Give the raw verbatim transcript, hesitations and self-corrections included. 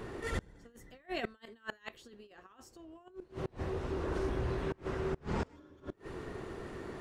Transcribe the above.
So this area might not actually be a hostile one.